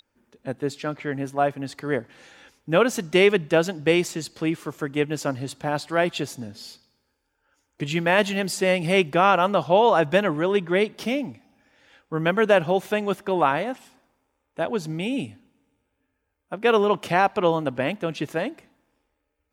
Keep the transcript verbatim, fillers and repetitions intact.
at this juncture in his life and his career. Notice that David doesn't base his plea for forgiveness on his past righteousness. Could you imagine him saying, hey, God, on the whole, I've been a really great king. Remember that whole thing with Goliath? That was me. I've got a little capital in the bank, don't you think?